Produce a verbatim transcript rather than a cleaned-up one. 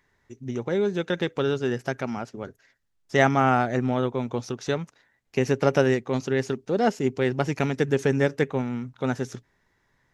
videojuegos, yo creo que por eso se destaca más igual. Se llama el modo con construcción, que se trata de construir estructuras y pues básicamente defenderte con, con las estructuras.